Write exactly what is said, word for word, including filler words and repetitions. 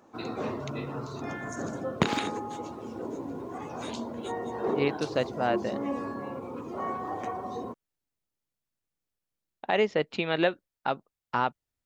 ये तो सच बात है। अरे सच्ची मतलब, अब आप